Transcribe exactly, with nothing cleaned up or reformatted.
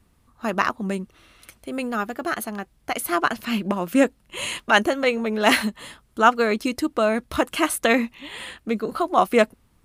hoài bão của mình. Thì mình nói với các bạn rằng là tại sao bạn phải bỏ việc? Bản thân mình, mình là blogger, YouTuber, podcaster. Mình cũng không bỏ việc.